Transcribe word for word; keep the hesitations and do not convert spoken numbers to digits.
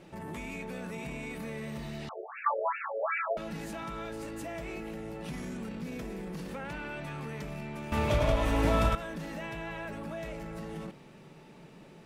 We believe it. All these arms to take, you and me will find a way. Oh, the one that I